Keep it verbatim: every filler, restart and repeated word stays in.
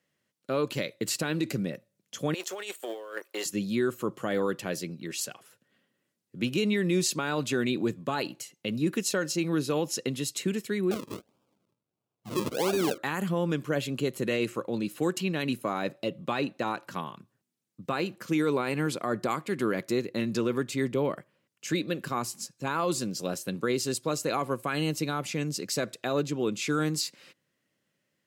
Okay, it's time to commit. twenty twenty-four is the year for prioritizing yourself. Begin your new smile journey with Byte, and you could start seeing results in just two to three weeks. Order your at-home impression kit today for only fourteen ninety-five at byte dot com. Byte clear aligners are doctor-directed and delivered to your door. Treatment costs thousands less than braces, plus they offer financing options, accept eligible insurance.